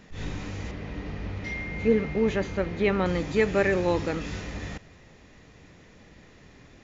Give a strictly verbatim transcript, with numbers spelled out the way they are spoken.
фильм ужасов демоны деборы логан